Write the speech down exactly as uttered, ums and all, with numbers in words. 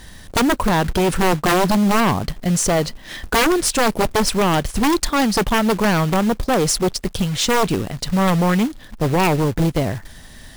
Then the crab gave her a golden rod, and said, "Go and strike with this rod three times upon the ground on the place which the king showed you, and tomorrow morning the wall will be there."